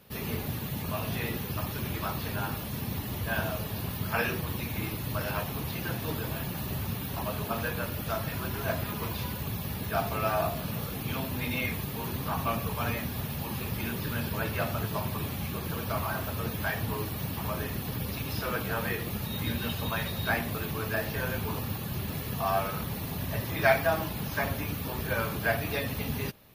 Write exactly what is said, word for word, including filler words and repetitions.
থেকে মানুষের স্বাস্থ্যবিধি মানছে না, ঘাড়ের উপর দিকে বাজার হাট করছি, না চলবে না। আমার দোকানদাররা তাদের মধ্যে অ্যাপিল করছি যে আপনারা নিয়ম মেনে করুন, আপনার দোকানে ওষুধ বেরোচ্ছে মানে সবাইকে আপনাদের সম্পর্কে বিক্রি করতে হবে, তা নয়। আপনাদের টাইম করুন, আমাদের চিকিৎসকরা যেভাবে বিভিন্ন সময় টাইম করে করে দেয় সেভাবে করুন। আর actually random sampling rapid antigen test